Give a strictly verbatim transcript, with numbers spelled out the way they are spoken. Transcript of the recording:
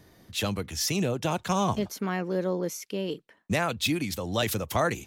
Chumba Casino dot com. It's my little escape. Now Judy's the life of the party.